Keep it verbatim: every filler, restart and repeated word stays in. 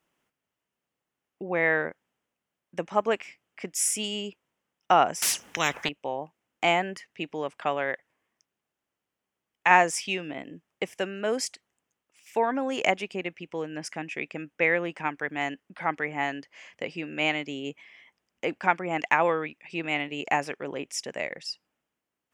where the public could see us, Black people, and people of color as human. If the most formally educated people in this country can barely comprehend comprehend that humanity, comprehend our humanity as it relates to theirs.